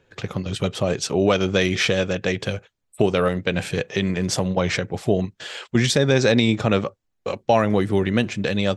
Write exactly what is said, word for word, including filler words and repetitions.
click on those websites, or whether they share their data for their own benefit in, in some way, shape or form. Would you say there's any kind of, barring what you've already mentioned, any other